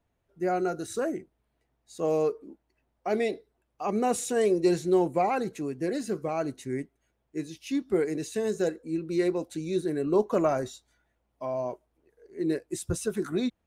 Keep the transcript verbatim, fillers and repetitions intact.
they are not the same. So, I mean, I'm not saying there's no value to it. There is a value to it. It's cheaper in the sense that you'll be able to use in a localized, uh, in a specific region.